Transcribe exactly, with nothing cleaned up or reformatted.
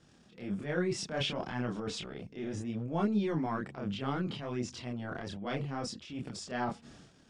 a very special anniversary. It was the one-year mark of John Kelly's tenure as White House Chief of Staff.